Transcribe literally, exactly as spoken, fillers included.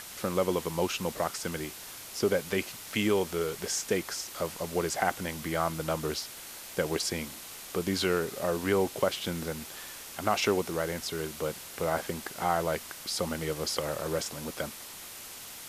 different level of emotional proximity so that they feel the, the stakes of, of what is happening beyond the numbers that we're seeing. But these are, are real questions, and I'm not sure what the right answer is, but, but I think I, like so many of us, are, are wrestling with them.